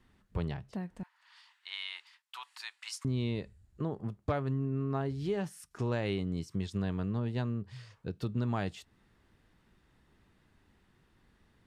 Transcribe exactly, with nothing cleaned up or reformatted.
понять. Так, так. І тут пісні, ну, певна є склеєність між ними, але я тут немає